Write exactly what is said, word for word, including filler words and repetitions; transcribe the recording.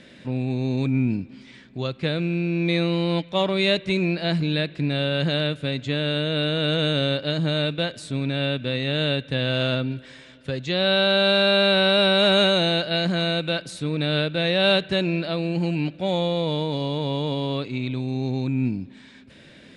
وكم من قرية أهلكناها فجاءها بأسنا بياتا فجاءها بأسنا بياتا أو هم قائلون